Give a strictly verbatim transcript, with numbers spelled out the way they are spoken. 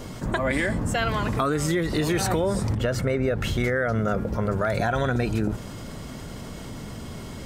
Oh, right here? Santa Monica. Oh, this is your is your school? Just maybe up here on the on the right. I don't want to make you